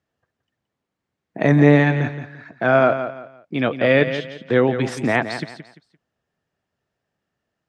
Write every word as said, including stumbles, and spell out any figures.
And then, uh, you know, edge, there will be snaps.